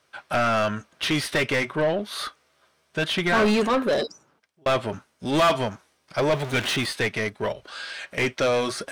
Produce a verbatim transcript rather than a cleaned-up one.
Um, cheesesteak egg rolls that she got. Oh, you love those. Love them. Love them. I love a good cheesesteak egg roll. Ate those,